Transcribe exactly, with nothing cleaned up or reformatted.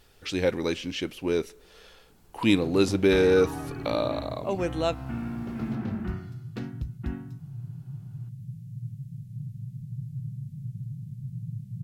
Actually had relationships with Queen Elizabeth. Um, oh, would love.